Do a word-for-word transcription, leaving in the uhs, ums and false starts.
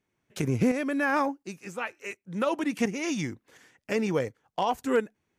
Can you hear me now? It's like it, nobody can hear you. Anyway, after an